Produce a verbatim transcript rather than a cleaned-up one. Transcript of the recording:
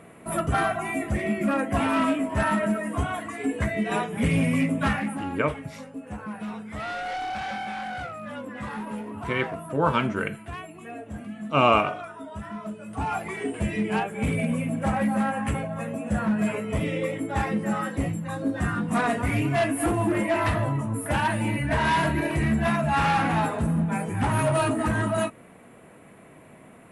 Yep. Okay, for four hundred. Uh.